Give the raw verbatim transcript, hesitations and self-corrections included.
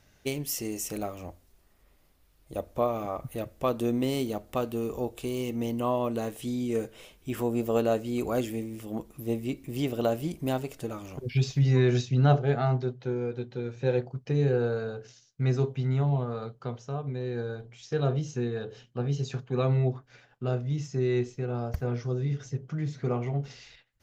Game, c'est c'est l'argent. Il n'y a pas, y a pas de mais, il n'y a pas de ok, mais non, la vie, euh, il faut vivre la vie. Ouais, je vais vivre, vais vi- vivre la vie, mais avec de l'argent. Je suis, je suis navré hein, de te, de te faire écouter euh, mes opinions euh, comme ça, mais euh, tu sais, la vie, c'est, la vie, c'est surtout l'amour. La vie, c'est, c'est la, c'est la joie de vivre, c'est plus que l'argent.